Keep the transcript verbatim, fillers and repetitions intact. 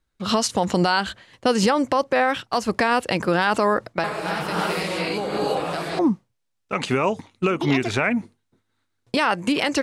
De gast van vandaag, dat is Jan Padberg, advocaat en curator bij de A V G. Welkom. Dankjewel, leuk om hier te zijn. Ja, die